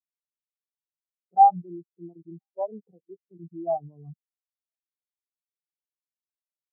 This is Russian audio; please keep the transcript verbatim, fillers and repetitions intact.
Правда ли, что Моргенштерн прописан дьявола?